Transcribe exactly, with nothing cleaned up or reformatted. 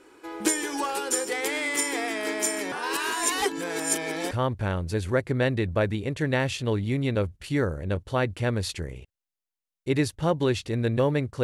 Compounds as recommended by the International Union of Pure and Applied Chemistry. It is published in the nomenclature